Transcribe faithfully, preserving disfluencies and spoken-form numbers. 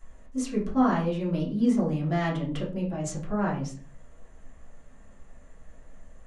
This reply, as you may easily imagine, took me by surprise.